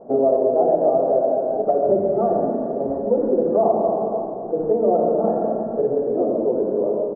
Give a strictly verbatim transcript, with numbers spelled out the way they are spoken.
Or I thought that if I take time and smush it across, the same amount of time that it feels shorter to us.